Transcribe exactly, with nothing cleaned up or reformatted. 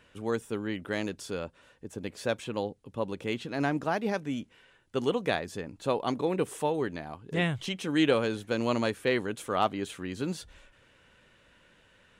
It's worth the read. Granted, it's, uh, it's an exceptional publication, and I'm glad you have the the little guys in. So I'm going to Forward now. Yeah. Chicharito has been one of my favorites for obvious reasons.